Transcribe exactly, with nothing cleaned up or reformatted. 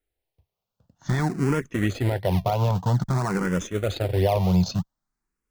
Feu una activíssima campanya en contra de l'agregació de Sarrià al municipi.